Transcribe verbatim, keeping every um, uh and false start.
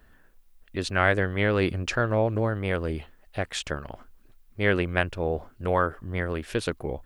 is neither merely internal nor merely external, merely mental nor merely physical.